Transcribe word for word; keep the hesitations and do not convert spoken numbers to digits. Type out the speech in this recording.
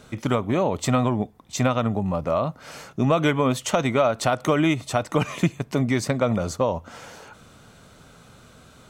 있더라고요. 지나가는, 지나가는 곳마다. 음악 앨범에서 차디가 잣걸리, 잣걸리 했던 게 생각나서